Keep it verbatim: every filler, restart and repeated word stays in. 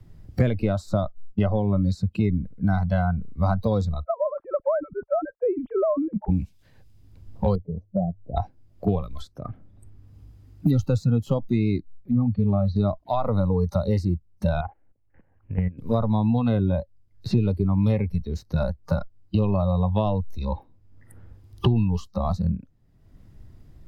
Belgiassa ja Hollannissakin nähdään vähän toisella tavalla. Siellä painotetaan, että ihmisellä on niin kuin oikeus päättää kuolemastaan. Jos tässä nyt sopii jonkinlaisia arveluita esittää, niin varmaan monelle silläkin on merkitystä, että jollain lailla valtio tunnustaa sen